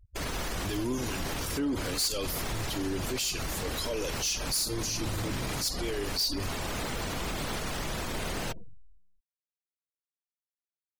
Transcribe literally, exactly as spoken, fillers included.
The woman threw herself into revision for college so she could experience you.